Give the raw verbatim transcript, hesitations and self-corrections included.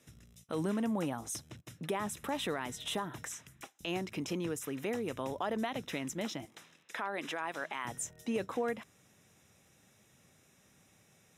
aluminum wheels, gas pressurized shocks, and continuously variable automatic transmission. Car and Driver adds the Accord